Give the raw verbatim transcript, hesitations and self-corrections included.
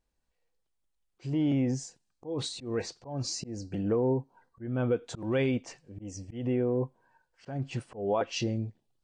Please post your responses below. Remember to rate this video. Thank you for watching.